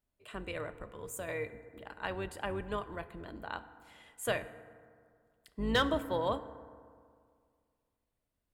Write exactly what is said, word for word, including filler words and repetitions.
can be irreparable. So yeah, I would I would not recommend that. So number four,